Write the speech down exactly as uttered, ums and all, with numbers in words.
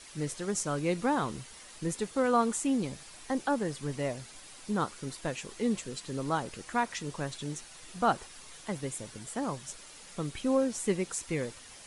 Mister Rasselyer Brown, Mister Furlong Senior, and others were there, not from special interest in the light or traction questions, but, as they said themselves, from pure civic spirit.